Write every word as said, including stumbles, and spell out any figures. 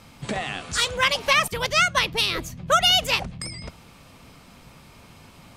Pants. I'm running faster without my pants. Who needs it?